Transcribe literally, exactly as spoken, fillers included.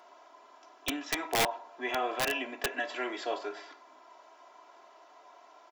In Singapore, we have very limited natural resources.